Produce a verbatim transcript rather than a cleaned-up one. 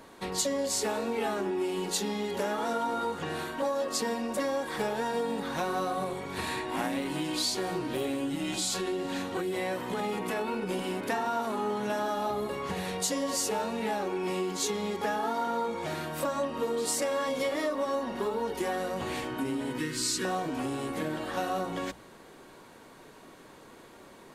只想让你知道，我真的很好，爱一生恋一世，我也会等你到老。只想让你知道，放不下也忘不掉你的笑，你的好。